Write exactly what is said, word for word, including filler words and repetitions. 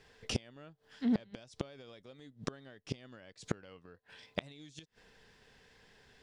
camera mm-hmm. at Best Buy. They're like, let me bring our camera expert over. And he was just